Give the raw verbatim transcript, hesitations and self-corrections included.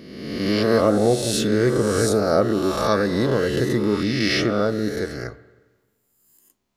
généralement considéré comme raisonnable de travailler dans la catégorie des schémas unitaires.